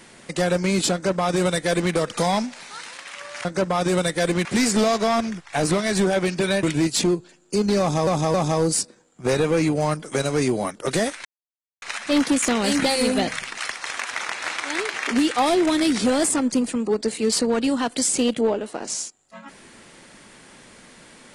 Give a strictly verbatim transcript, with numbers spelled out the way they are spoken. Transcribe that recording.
Academy, shankar mahadevan academy dot com. Shankar Mahadevan Academy. Please log on. As long as you have internet, it will reach you in your house, wherever you want, whenever you want. Okay? Thank you so much. Thank you. We all want to hear something from both of you. So what do you have to say to all of us?